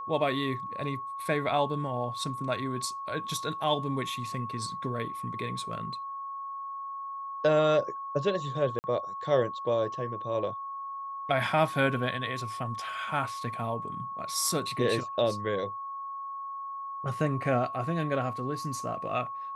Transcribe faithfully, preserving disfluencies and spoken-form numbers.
What about you? Any favorite album or something that you would uh, just an album which you think is great from beginning to end? Uh, I don't know if you've heard of it, but Currents by Tame Impala. I have heard of it, and it is a fantastic album. That's such a good It is choice. unreal. I think uh, I think I'm gonna have to listen to that, but I,